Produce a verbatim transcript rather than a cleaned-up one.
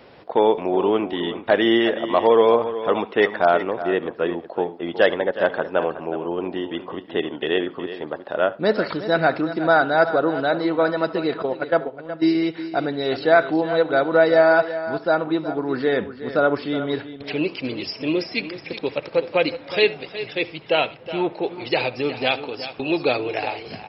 ko mu Burundi hari amahoro hari umutekano biremeza yuko ibijanye n'agatakazi na muntu mu Burundi biko bitera imbere biko bitsimbatara. Maître Christian Ntakirutimana twari umunani rw'abanyamategeko akabundi amenyesha ko umwe bwa buraya busana bwivuguruje busara bushimira. Cyo ni kimenyetso simusiga twofata ko twari preuve très vitale yuko ibyaha byo byakoze umwe bwa buraya